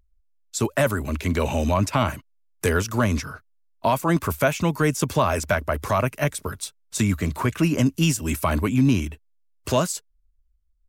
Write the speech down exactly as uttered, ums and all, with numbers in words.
so everyone can go home on time. There's Grainger, offering professional-grade supplies backed by product experts so you can quickly and easily find what you need. Plus,